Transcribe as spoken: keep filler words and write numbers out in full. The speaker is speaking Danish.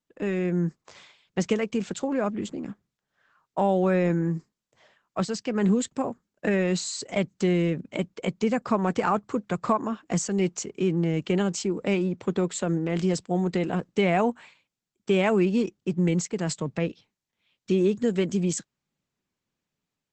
Øh, man skal heller ikke dele fortrolige oplysninger. Og, øh, og så skal man huske på, øh, at, øh, at, at det, der kommer, det output, der kommer af sådan et en generativ A I-produkt, som alle de her sprogmodeller, det er jo, det er jo ikke et menneske, der står bag. Det er ikke nødvendigvis